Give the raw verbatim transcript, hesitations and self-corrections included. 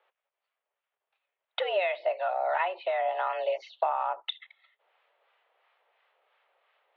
Two years ago, right here in On the Spot,